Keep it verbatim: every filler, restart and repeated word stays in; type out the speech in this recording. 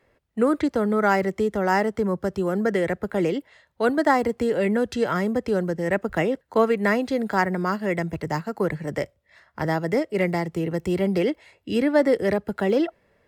நூற்றி தொன்னூறாயிரத்தி தொள்ளாயிரத்தி முப்பத்தி ஒன்பது இறப்புகளில் ஒன்பதாயிரத்தி எண்ணூற்றி ஐம்பத்தி ஒன்பது இறப்புகள் கோவிட் நைன்டீன் காரணமாக இடம்பெற்றதாக கூறுகிறது. அதாவது இரண்டாயிரத்தி இருபத்தி இரண்டில் இருபது இறப்புகளில்